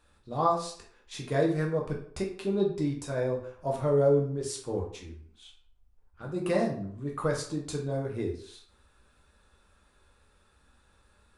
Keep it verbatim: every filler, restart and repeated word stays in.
Last, she gave him a particular detail of her own misfortunes, and again requested to know his.